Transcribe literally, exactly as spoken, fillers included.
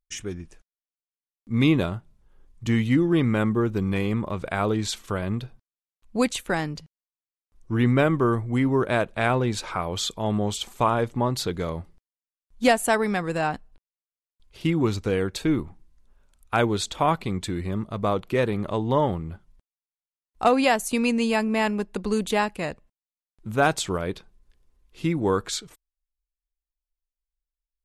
گوش بدید. Mina, do you remember the name of Allie's friend? Which friend? Remember we were at Allie's house almost five months ago. Yes, I remember that. He was there too. I was talking to him about getting a loan. Oh yes, you mean the young man with the blue jacket. That's right. He works